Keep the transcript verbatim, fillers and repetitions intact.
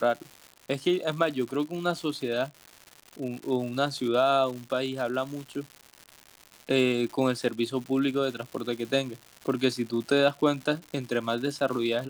comprarlo. Es que, es más, yo creo que una sociedad, un, o una ciudad, un país habla mucho eh, con el servicio público de transporte que tenga. Porque si tú te das cuenta, entre más desarrollada